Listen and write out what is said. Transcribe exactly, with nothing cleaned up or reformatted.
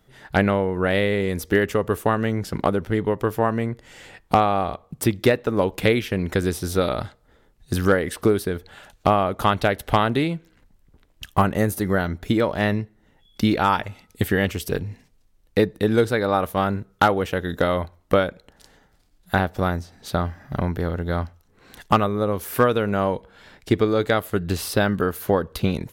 I know Ray and Spiritual are performing. Some other people are performing. Uh, to get the location, because this is uh is very exclusive, uh, contact Pondi on Instagram, P O N D I, if you're interested. It it looks like a lot of fun. I wish I could go, but I have plans, so I won't be able to go. On a little further note, keep a lookout for December fourteenth.